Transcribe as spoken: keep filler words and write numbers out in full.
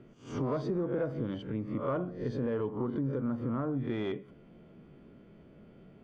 Su base de operaciones principal es el Aeropuerto Internacional de